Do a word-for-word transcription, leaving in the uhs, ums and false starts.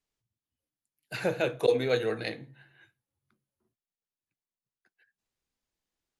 Call Me by Your Name.